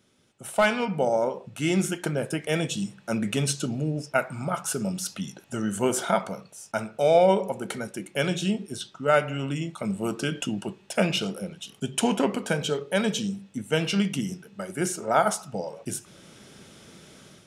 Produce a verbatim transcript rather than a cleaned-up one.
The final ball gains the kinetic energy and begins to move at maximum speed. The reverse happens, and all of the kinetic energy is gradually converted to potential energy. The total potential energy eventually gained by this last ball is